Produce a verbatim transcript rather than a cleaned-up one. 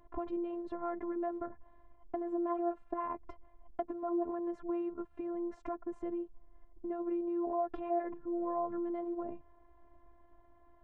Twenty names are hard to remember, and as a matter of fact, at the moment when this wave of feelings struck the city, nobody knew or cared who were aldermen anyway.